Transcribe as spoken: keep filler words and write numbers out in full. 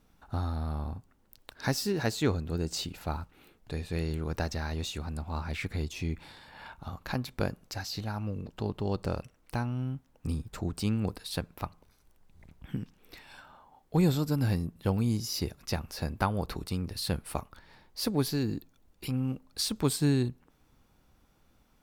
呃，还是还是有很多的启发。对，所以如果大家有喜欢的话，还是可以去呃看这本扎西拉姆多多的《当你途经我的盛放》。嗯，我有时候真的很容易写讲成当我途经你的盛放，是不是因是不是